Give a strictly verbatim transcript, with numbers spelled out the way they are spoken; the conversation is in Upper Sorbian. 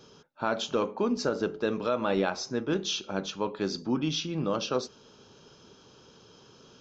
Hač do kónca septembra ma jasne być, hač wokrjes Budyšin nošo stale.